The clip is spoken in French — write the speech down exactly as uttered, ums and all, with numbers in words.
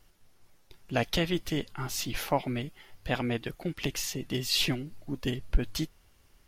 La cavité ainsi formée permet de complexer des ions ou des petites